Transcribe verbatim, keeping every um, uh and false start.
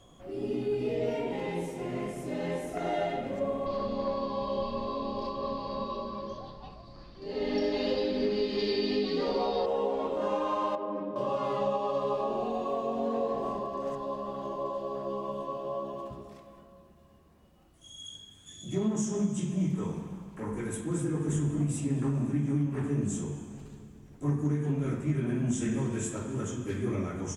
Yo no soy chiquito, porque después de lo que sufrí siendo un grillo indefenso, procuré convertirme en un señor de estatura superior a la costa.